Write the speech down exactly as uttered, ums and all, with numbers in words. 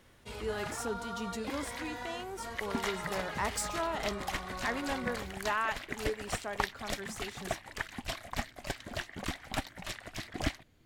Be like, so did you do those three things, or was there extra? And I remember that really started conversations.